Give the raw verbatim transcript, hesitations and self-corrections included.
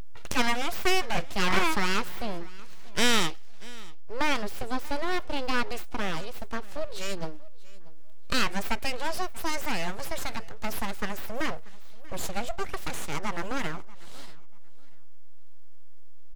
Que ela não saiba que ela só é assim. É. Mano, se você não aprender a abstrair, você tá fudido. É, você tem duas opções aí. Ou você chega pra pessoa e fala assim, não, eu chego de boca fechada, na moral.